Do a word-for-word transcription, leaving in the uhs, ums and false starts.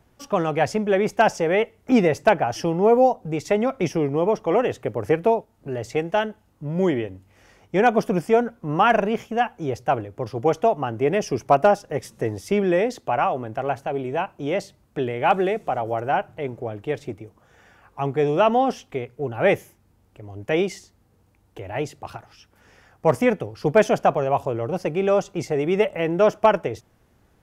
con lo que a simple vista se ve y destaca su nuevo diseño y sus nuevos colores, que por cierto le sientan muy bien. Y una construcción más rígida y estable. Por supuesto, mantiene sus patas extensibles para aumentar la estabilidad y es plegable para guardar en cualquier sitio. Aunque dudamos que una vez que montéis, queráis bajaros. Por cierto, su peso está por debajo de los doce kilos y se divide en dos partes.